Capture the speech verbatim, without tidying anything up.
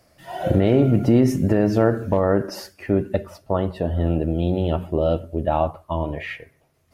Maybe these desert birds could explain to him the meaning of love without ownership.